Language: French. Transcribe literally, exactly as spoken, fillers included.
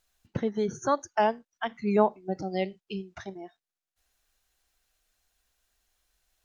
Privé Sainte-Anne incluant une maternelle et une primaire.